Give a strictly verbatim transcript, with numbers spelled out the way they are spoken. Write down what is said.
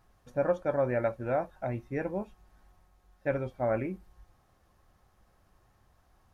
En los cerros que rodean la ciudad hay ciervos, cerdos jabalí.